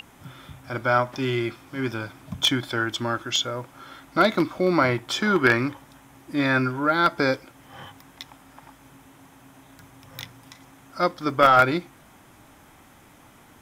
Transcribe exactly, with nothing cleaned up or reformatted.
at about the maybe the two-thirds mark or so. Now I can pull my tubing and wrap it up the body